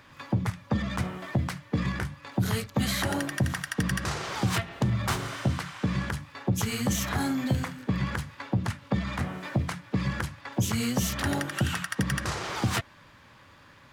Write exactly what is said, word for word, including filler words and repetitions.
Regt mich auf, sie ist Handel, sie ist Tausch.